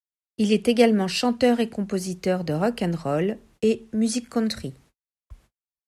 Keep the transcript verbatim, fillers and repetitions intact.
Il est également chanteur et compositeur de rock 'n' roll et musique country.